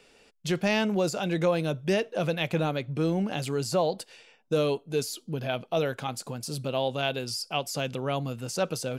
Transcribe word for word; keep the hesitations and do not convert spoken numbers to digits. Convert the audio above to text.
Japan was undergoing a bit of an economic boom as a result, though this would have other consequences, but all that is outside the realm of this episode.